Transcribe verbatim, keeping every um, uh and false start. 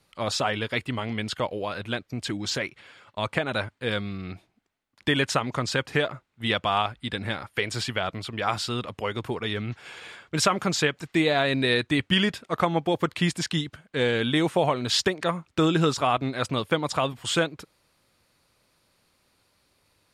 at sejle rigtig mange mennesker over Atlanten til U S A og Canada. Øhm, det er lidt samme koncept her. Vi er bare i den her fantasy-verden, som jeg har siddet og brygget på derhjemme. Men det samme koncept, det er, en, det er billigt at komme ombord på et kisteskib. Øh, leveforholdene stinker. Dødelighedsraten er sådan noget femogtredive procent.